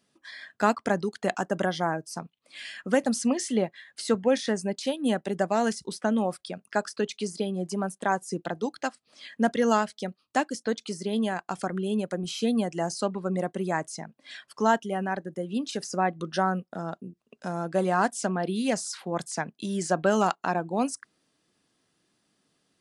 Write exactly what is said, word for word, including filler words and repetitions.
как продукты отображаются. В этом смысле все большее значение придавалось установке, как с точки зрения демонстрации продуктов на прилавке, так и с точки зрения оформления помещения для особого мероприятия. Вклад Леонардо да Винчи в свадьбу Джан э, э, Галеаццо, Мария Сфорца и Изабелла Арагонская